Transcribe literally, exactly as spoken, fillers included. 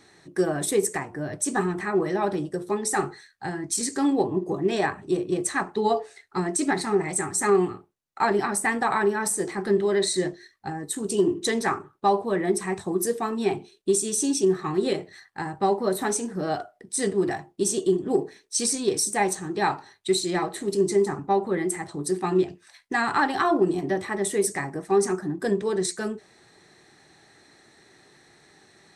个税制改革，基本上它围绕的一个方向，呃，其实跟我们国内啊也也差不多啊、呃。基本上来讲，像二零二三到二零二四，它更多的是呃促进增长，包括人才投资方面一些新型行业，呃，包括创新和制度的一些引入，其实也是在强调就是要促进增长，包括人才投资方面。那二零二五年的它的税制改革方向可能更多的是跟